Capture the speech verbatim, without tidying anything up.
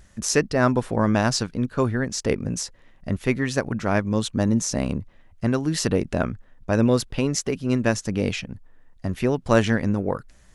I'd sit down before a mass of incoherent statements and figures that would drive most men insane and elucidate them by the most painstaking investigation, and feel a pleasure in the work.